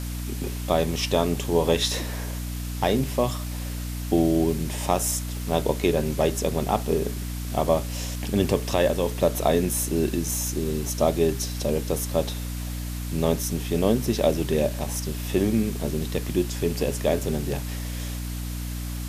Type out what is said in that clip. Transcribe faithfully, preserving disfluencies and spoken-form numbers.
beim Sternentor recht einfach und fast, na okay, dann weicht es irgendwann ab, aber in den Top drei, also auf Platz eins ist Stargate Director's Cut neunzehnhundertvierundneunzig, also der erste Film, also nicht der Pilotfilm zur S G eins, sondern der